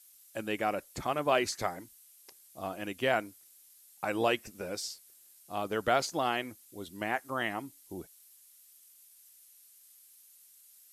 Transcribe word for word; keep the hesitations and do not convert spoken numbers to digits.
and they got a ton of ice time. Uh, and again, I liked this. Uh, their best line was Matt Graham, who